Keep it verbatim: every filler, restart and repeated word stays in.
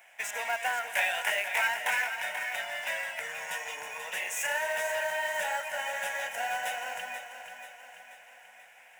Puisqu'au matin faire des coins pour les seuls.